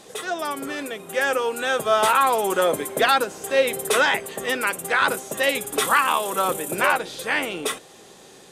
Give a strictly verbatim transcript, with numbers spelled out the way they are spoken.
Till I'm in the ghetto, never out of it. Gotta stay black, and I gotta stay proud of it, not ashamed.